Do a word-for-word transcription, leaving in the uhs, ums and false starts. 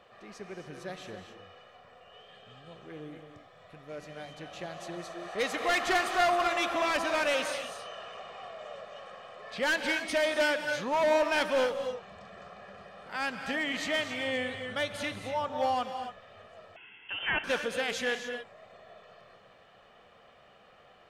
Decent bit of possession. Not really converting that into chances. Here's a great chance though, what an equaliser that is! Tianjin Teda draw level, and Du Zhenyu makes it one one. The possession.